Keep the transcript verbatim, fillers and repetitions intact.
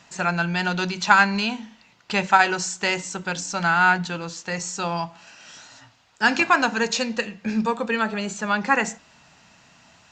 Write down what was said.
saranno almeno dodici anni che fai lo stesso personaggio, lo stesso... Anche quando recente, poco prima che venisse a mancare,